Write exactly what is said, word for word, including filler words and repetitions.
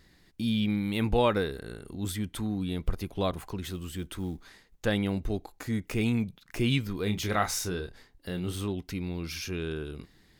E embora os U dois, e em particular o vocalista dos U dois, tenham um pouco que caído, caído em desgraça uh, nos últimos uh,